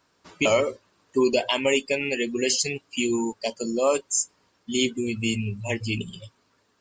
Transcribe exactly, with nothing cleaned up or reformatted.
Prior to the American Revolution few Catholics lived within Virginia.